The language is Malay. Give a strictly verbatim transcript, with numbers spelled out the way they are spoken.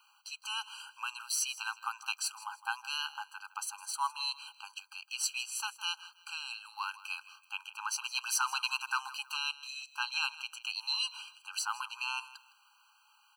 Kita menerusi dalam konteks rumah tangga antara pasangan suami dan juga isteri serta keluarga. Dan kita masih lagi bersama dengan tetamu kita di talian ketika ini. Kita bersama dengan